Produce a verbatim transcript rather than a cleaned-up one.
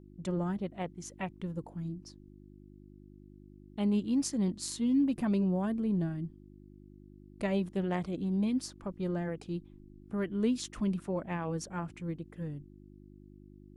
delighted at this act of the Queen's, and the incident soon becoming widely known, gave the latter immense popularity for at least twenty-four hours after it occurred.